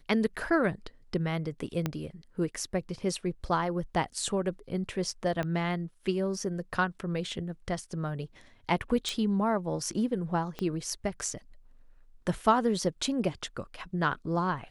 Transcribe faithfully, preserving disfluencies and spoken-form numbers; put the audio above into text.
And the current, demanded the Indian, who expected his reply with that sort of interest that a man feels in the confirmation of testimony, at which he marvels even while he respects it. The fathers of Chingachgook have not lied.